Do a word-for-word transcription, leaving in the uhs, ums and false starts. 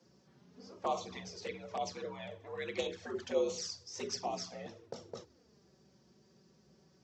So phosphatase is taking the phosphate away, and we're going to get fructose six phosphate.